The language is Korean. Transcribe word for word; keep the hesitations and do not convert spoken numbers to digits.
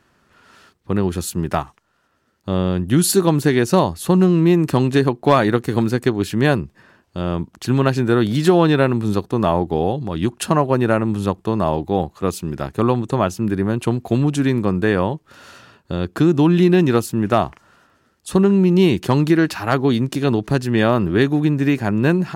보내오셨습니다. 어, 뉴스 검색에서 손흥민 경제효과 이렇게 검색해 보시면 어, 질문하신 대로 이조 원이라는 분석도 나오고 뭐 육천억 원이라는 분석도 나오고 그렇습니다. 결론부터 말씀드리면 좀 고무줄인 건데요. 어, 그 논리는 이렇습니다. 손흥민이 경기를 잘하고 인기가 높아지면 외국인들이 갖는